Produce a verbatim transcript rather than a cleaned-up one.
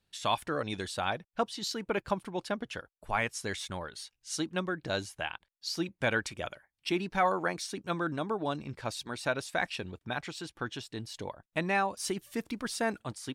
Softer on either side helps you sleep at a comfortable temperature, quiets their snores. Sleep Number does that. Sleep better together. J D Power ranks Sleep Number number one in customer satisfaction with mattresses purchased in-store. And now, save fifty percent on Sleep